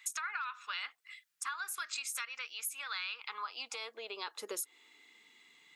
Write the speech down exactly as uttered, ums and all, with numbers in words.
Start off with, tell us what you studied at U C L A and what you did leading up to this.